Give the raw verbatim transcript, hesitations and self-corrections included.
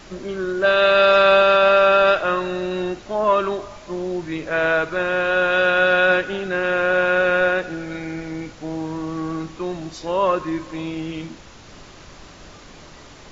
إلا أن قالوا ائتوا بآبائنا إن كنتم صادقين